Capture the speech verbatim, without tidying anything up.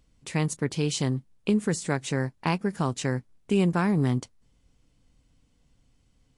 transportation, infrastructure, agriculture, the environment.